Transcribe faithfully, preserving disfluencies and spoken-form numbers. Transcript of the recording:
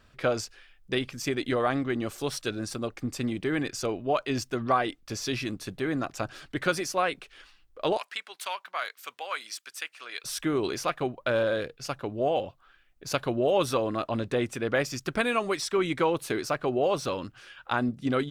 because they can see that you're angry and you're flustered, and so they'll continue doing it. So what is the right decision to do in that time? Because it's like a lot of people talk about, for boys, particularly at school, it's like a uh, it's like a war. It's like a war zone on a day-to-day basis. Depending on which school you go to, it's like a war zone. And, you know,